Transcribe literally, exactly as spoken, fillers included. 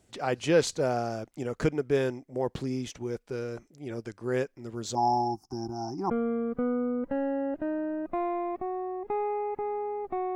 I just, uh, you know, couldn't have been more pleased with the, you know, the grit and the resolve that, uh, you know.